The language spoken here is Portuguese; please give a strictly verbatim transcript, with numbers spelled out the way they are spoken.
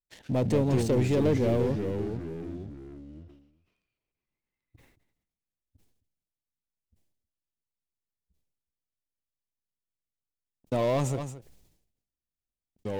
Bateu uma nostalgia legal. Nossa. Nossa.